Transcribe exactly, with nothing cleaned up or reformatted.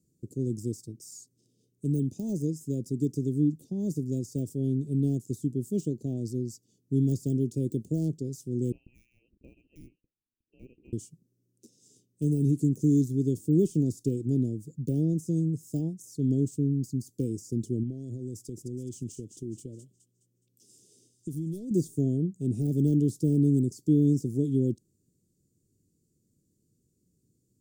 a coexistence. And then posits that to get to the root cause of that suffering and not the superficial causes, we must undertake a practice related to And then he concludes with a fruitional statement of balancing thoughts, emotions, and space into a more holistic relationship to each other. If you know this form and have an understanding and experience of what you are